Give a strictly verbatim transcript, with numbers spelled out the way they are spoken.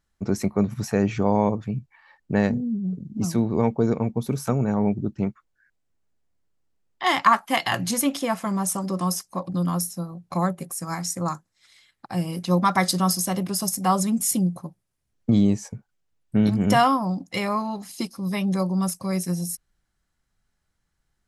Então, assim, quando você é jovem, né? Hum, Isso não. é uma coisa, é uma construção, né, ao longo do tempo. É, até dizem que a formação do nosso, có- do nosso córtex, eu acho, sei lá, é, de alguma parte do nosso cérebro só se dá aos vinte e cinco. Isso. Uhum. Então, eu fico vendo algumas coisas